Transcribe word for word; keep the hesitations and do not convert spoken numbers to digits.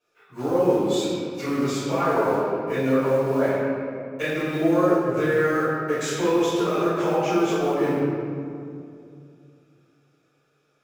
grows through the spiral in their own way. And the more they're exposed to other cultures or in